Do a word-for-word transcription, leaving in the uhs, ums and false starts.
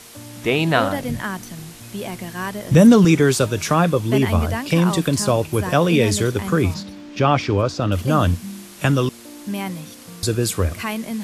Then the leaders of the tribe of Levi came to consult with Eleazar the priest, Joshua son of Nun, and the leaders of Israel.